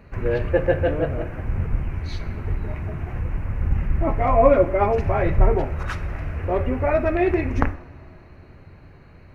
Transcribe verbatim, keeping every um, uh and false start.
O carro, olha, o carro vai, tá bom. Só que o cara também tem que...